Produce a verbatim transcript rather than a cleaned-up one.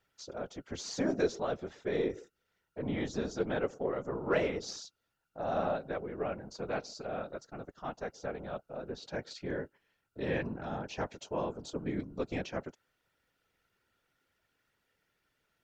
uh, to pursue this life of faith, and uses a metaphor of a race uh, that we run. And so that's uh, that's kind of the context setting up uh, this text here in uh, chapter twelve. And so we'll be looking at chapter twelve.